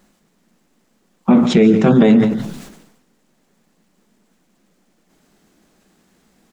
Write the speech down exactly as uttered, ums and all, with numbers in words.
Ok, também.